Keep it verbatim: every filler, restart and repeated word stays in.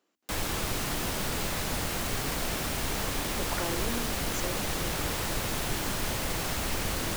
Украина, целый мир.